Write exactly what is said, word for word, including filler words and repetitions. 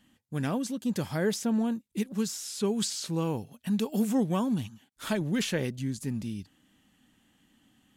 When I was looking to hire someone, it was so slow and overwhelming. I wish I had used Indeed.